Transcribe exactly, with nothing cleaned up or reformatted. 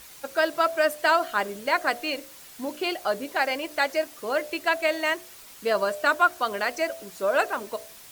प्रकल्प प्रस्ताव हारिल्ल्या खातीर मुखेल अधिकाऱ्यांनी ताचेर खर टिका केल्ल्यान वेवस्थापक पंगडाचेर उसळ्ळो सामको.